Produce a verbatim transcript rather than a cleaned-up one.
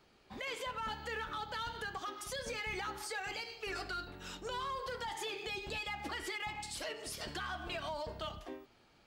Ne zamandır adamdın, haksız yere laf söyletmiyordun. Ne oldu da sildin gene pısırık sümsük avni oldu?